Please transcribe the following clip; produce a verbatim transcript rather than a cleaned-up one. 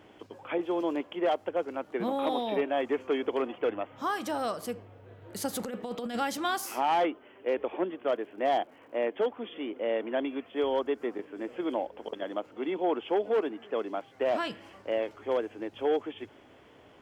ちょっと会場の熱気で暖かくなっているのかもしれないですというところに来ております。はい、じゃあせ早速レポートお願いします。はい、えー、と本日はですね、えー、調布市、えー、南口を出てですねすぐのところにありますグリーンホール小ホールに来ておりまして、はい、えー、今日はですね調布市